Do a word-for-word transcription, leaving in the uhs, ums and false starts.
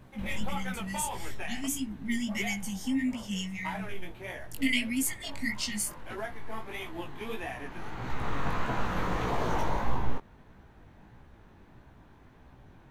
really get into this. I've obviously really been into human behavior. I don't even care. And I recently purchased... A record company will do that.